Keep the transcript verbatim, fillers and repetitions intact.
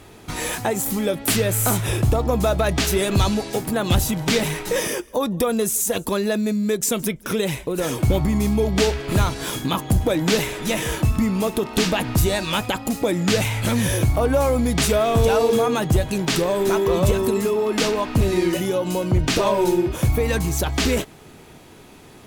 Eyes full of tears, uh, talking about my jam, I'ma open up my shit bien. Hold on a second, let me make something clear. Hold on, won't be me more work, nah, ma coupe lui. Yeah, be moto to ba jam, ma ta coupe lui. Ọlọ́run mi jọ̀ọ́, jọ̀ọ́ mama jẹ́ kí n go, má kò jẹ́ kí n lówó lọ́wọ́ kí n lè rí ọmọ mi bọ́. Failure disappear.